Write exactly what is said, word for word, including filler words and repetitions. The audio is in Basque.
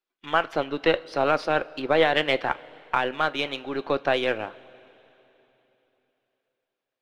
Martxan dute Salazar ibaiaren eta Almadien inguruko tailerra.